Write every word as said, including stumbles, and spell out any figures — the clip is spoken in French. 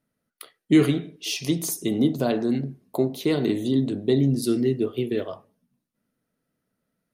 Uri, Schwyz et Nidwalden conquièrent les villes de Bellinzone de Rivera.